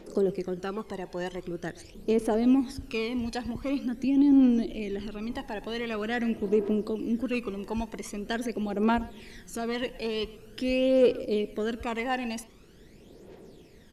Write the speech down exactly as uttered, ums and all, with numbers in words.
con los que contamos para poder reclutar. Eh, sabemos que muchas mujeres no tienen eh, las herramientas para poder elaborar un currículum, un currículum, cómo presentarse, cómo armar, saber eh, qué eh, poder cargar en este